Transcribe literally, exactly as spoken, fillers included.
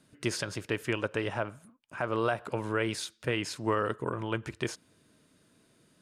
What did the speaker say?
distance if they feel that they have have a lack of race pace work or an Olympic distance.